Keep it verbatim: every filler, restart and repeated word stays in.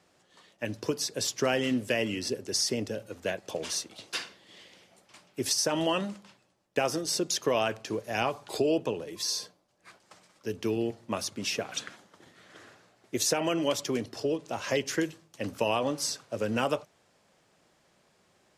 and puts Australian values at the centre of that policy. If someone doesn't subscribe to our core beliefs, the door must be shut. If someone was to import the hatred and violence of another